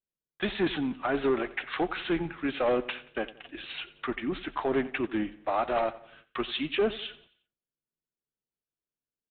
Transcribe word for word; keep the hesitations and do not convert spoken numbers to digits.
This is an isoelectric focusing result that is produced according to the WADA procedures.